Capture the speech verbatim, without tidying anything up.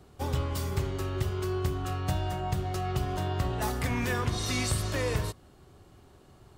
Like an empty space.